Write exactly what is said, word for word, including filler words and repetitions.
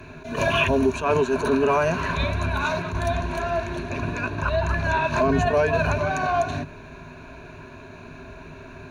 Hand op zadel zetten, omdraaien. Armen spreiden.